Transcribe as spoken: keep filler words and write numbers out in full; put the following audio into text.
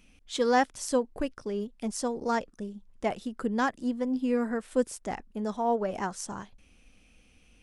She left so quickly and so lightly that he could not even hear her footstep in the hallway outside.